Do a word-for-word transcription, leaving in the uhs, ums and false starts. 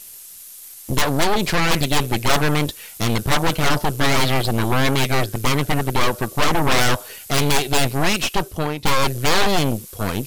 They're really trying to give the government and the public health advisors and the lawmakers the benefit of the doubt for quite a while, and they, they've reached a point, at varying points,